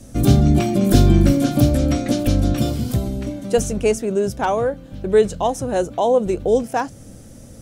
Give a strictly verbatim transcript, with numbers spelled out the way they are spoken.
Just in case we lose power, the bridge also has all of the old fast